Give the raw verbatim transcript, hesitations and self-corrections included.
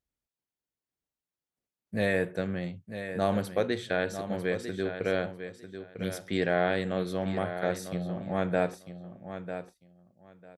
É, também. Não, mas pode deixar, essa conversa deu para me inspirar e nós vamos marcar assim uma data.